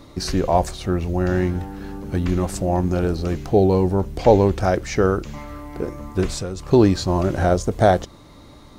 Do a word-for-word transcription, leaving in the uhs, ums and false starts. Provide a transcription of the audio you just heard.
You see officers wearing a uniform that is a pullover, polo type shirt that, that says police on it, has the patch.